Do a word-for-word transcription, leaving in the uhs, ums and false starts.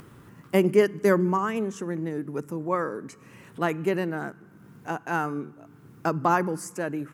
and get their minds renewed with the Word, like get in a, a, um, a Bible study